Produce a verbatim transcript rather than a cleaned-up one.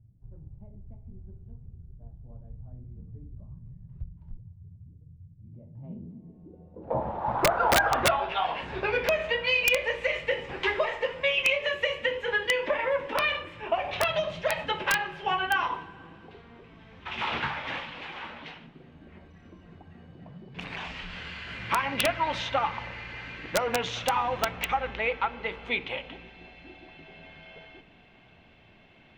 from ten seconds of looking. That's why they pay me the big bucks. You get paid. No, no! Request immediate assistance! Request immediate assistance and a new pair of pants! I cannot stress the pants one enough! I'm General Stahl, known as Stahl the currently undefeated.